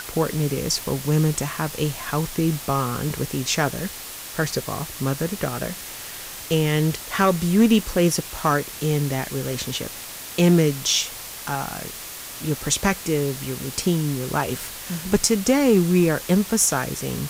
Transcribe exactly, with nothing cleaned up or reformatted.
important it is for women to have a healthy bond with each other, first of all, mother to daughter, and how beauty plays a part in that relationship. Image, uh, your perspective, your routine, your life. Mm-hmm. But today we are emphasizing